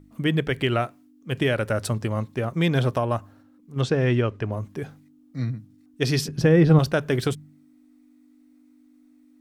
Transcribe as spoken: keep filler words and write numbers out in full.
Winnipegillä me tiedetään, että se on timanttia. Minnesotalla, no se ei ole timanttia. Mm. Ja siis se ei sano sitä, etteikö se olisi